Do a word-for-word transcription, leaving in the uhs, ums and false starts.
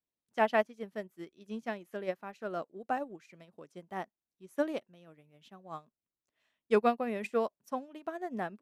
加沙激进分子已经向以色列发射了五百五十枚火箭弹，以色列没有人员伤亡。有关官员说，从黎巴嫩南部